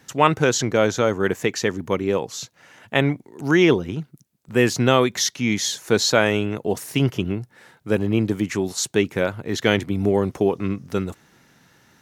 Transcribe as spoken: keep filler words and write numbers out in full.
If one person goes over, it affects everybody else. And really, there's no excuse for saying or thinking that an individual speaker is going to be more important than the